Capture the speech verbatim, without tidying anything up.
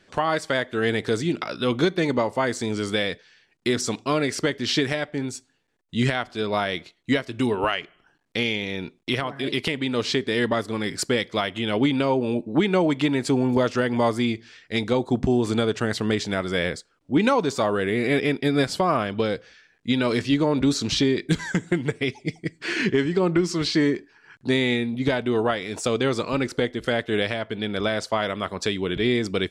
prize factor in it. Cause you know, the good thing about fight scenes is that if some unexpected shit happens, you have to like, you have to do it right. And it, right. it, it can't be no shit that everybody's going to expect. Like, you know, we know, when, we know we're getting into when we watch Dragon Ball Z and Goku pulls another transformation out his ass. We know this already, and, and, and that's fine. But, you know, if you're going to do some shit, if you're going to do some shit, then you got to do it right. And so there was an unexpected factor that happened in the last fight. I'm not going to tell you what it is, but if